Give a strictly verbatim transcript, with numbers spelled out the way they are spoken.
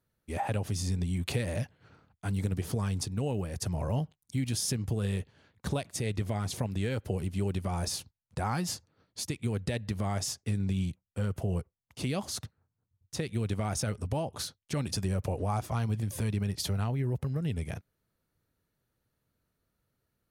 your head office is in the U K and you're going to be flying to Norway tomorrow, you just simply collect a device from the airport if your device dies, stick your dead device in the airport kiosk, take your device out of the box, join it to the airport Wi-Fi, and within thirty minutes to an hour, you're up and running again.